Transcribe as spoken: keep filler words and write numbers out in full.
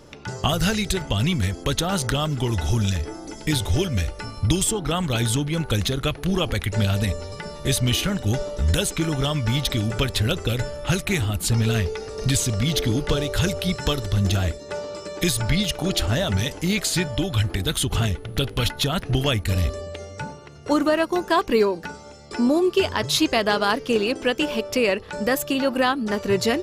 आधा लीटर पानी में पचास ग्राम गुड़ घोल लें। इस घोल में दो सौ ग्राम राइजोबियम कल्चर का पूरा पैकेट मिला दें। इस मिश्रण को दस किलोग्राम बीज के ऊपर छिड़क कर हल्के हाथ से मिलाएं, जिससे बीज के ऊपर एक हल्की परत बन जाए। इस बीज को छाया में एक से दो घंटे तक सुखाएं, तत्पश्चात बुवाई करें। उर्वरकों का प्रयोग। मूंग की अच्छी पैदावार के लिए प्रति हेक्टेयर दस किलोग्राम नत्रजन